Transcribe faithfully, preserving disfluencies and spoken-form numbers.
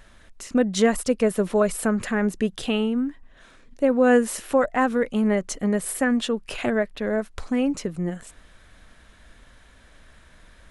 Majestic as the voice sometimes became, there was forever in it an essential character of plaintiveness.